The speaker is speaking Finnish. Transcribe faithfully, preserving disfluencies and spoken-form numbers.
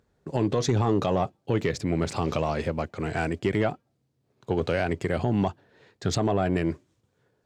On tosi hankala, oikeasti mun mielestä hankala aihe, vaikka noin äänikirja, koko toi äänikirjahomma. Se on samanlainen